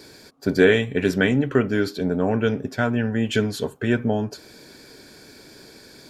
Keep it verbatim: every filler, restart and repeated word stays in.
Today it is mainly produced in the northern Italian regions of Piedmont.